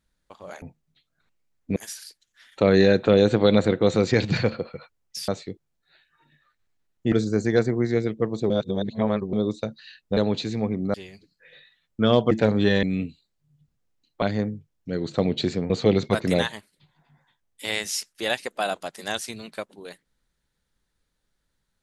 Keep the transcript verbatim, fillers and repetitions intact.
Joder, No, es- todavía, todavía se pueden hacer cosas, ¿cierto? Espacio. Y pero si se sigue así juicio, el cuerpo se va a me gusta, me da muchísimo gimnasio. sí. No, pero también, pajen, me gusta muchísimo. No sueles patinar. Patinaje. Eh, si vieras que para patinar sí nunca pude.